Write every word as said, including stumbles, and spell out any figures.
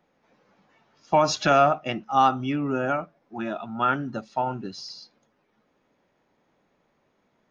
Foster and R. Meurer were among the founders.